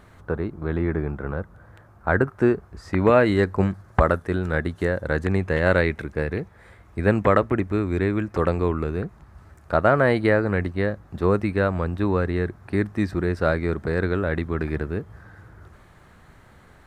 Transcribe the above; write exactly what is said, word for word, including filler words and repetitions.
போஸ்டரை வெளியிடுகின்றனர். அடுத்து சிவா இயக்கும் படத்தில் நடிக்க ரஜினி தயாராகிட்டிருக்காரு. இதன் படப்பிடிப்பு விரைவில் தொடங்க உள்ளது. கதாநாயகியாக நடிக்க ஜோதிகா, மஞ்சு வாரியர், கீர்த்தி சுரேஷ் ஆகியோர் பெயர்கள் அடிபடுகிறது.